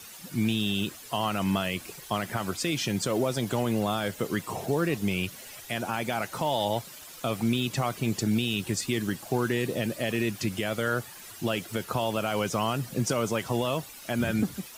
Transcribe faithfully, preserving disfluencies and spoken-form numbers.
me on a mic on a conversation. So it wasn't going live, but recorded me. And I got a call of me talking to me because he had recorded and edited together like the call that I was on. And so I was like, hello. And then